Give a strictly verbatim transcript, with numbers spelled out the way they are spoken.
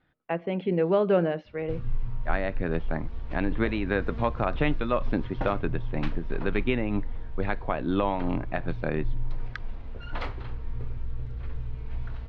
I think, you know, well done us, really. I echo those thanks. And it's really, the, the podcast changed a lot since we started this thing, because at the beginning, we had quite long episodes.